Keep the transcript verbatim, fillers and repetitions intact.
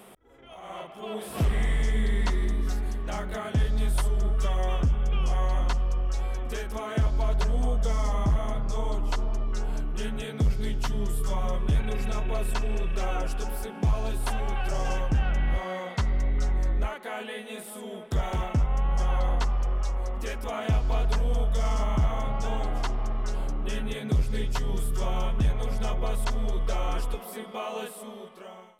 Опустись на колени, сука, а, где твоя подруга? Ночью мне не нужны чувства, мне нужна посуда, чтоб сыпалась утром. а, На колени, сука, а, где твоя подруга? Ночью мне не нужны чувства, мне нужна посуда, чтоб сыпалась утром.